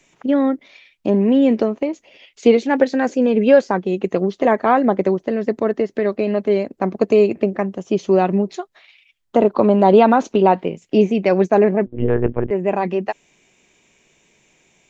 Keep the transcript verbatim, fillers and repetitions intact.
en mí. Entonces, si eres una persona así nerviosa, que, que te guste la calma, que te gusten los deportes, pero que no te, tampoco te, te encanta así sudar mucho, te recomendaría más pilates. Y si te gustan los rep- los deportes de raqueta,